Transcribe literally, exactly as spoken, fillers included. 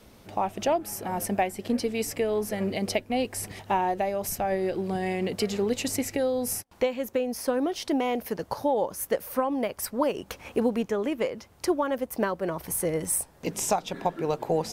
Apply for jobs, uh, some basic interview skills and, and techniques. Uh, they also learn digital literacy skills. There has been so much demand for the course that from next week it will be delivered to one of its Melbourne offices. It's such a popular course.